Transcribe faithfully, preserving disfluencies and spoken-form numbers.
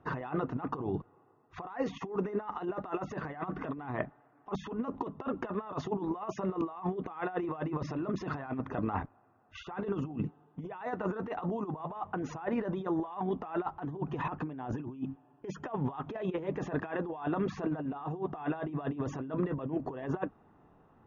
खयानत न करो। फराइज छोड़ देना अल्लाह ताला से खयानत करना है और सुन्नत को तर्क करना रसूलुल्लाह सल्लल्लाहु ताला अलैहि वसल्लम से खयानत करना है। शान नुज़ूल, ये आयत हजरत अबू लुबाबा अंसारी रदियल्लाहु ताला अन्हु के हक में नाजिल हुई। इसका वाकया यह है कि सरकार दो आलम सल्लल्लाहु ताला अलैहि वसल्लम ने बनु कुरैज़ा